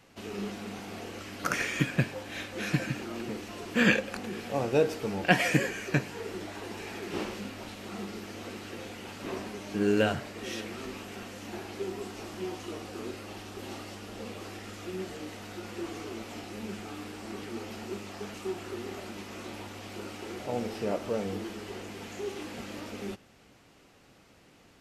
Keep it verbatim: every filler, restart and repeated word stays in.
Ah, that's comment. Là. I want to see that brain.